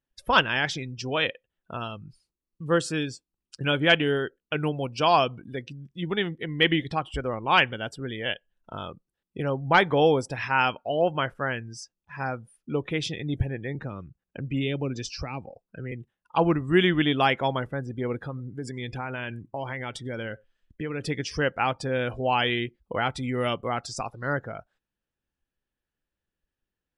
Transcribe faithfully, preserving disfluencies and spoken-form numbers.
it's fun. I actually enjoy it. Um, versus, you know, if you had your a normal job, like you wouldn't even, maybe you could talk to each other online, but that's really it. Um, you know, my goal is to have all of my friends have location independent income and be able to just travel. I mean, I would really, really like all my friends to be able to come visit me in Thailand, all hang out together, be able to take a trip out to Hawaii or out to Europe or out to South America.